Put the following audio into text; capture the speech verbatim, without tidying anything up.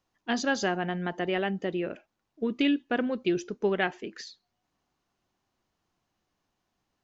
Es basaven en material anterior, útil per motius topogràfics.